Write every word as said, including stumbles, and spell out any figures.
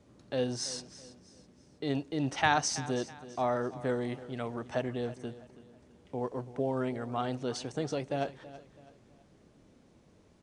as in in tasks that are very, you know, repetitive, that or, or boring or mindless or things like that.